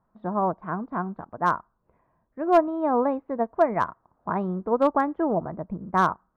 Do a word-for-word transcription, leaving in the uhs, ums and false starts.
时候常常找不到。如果你有类似的困扰，欢迎多多关注我们的频道。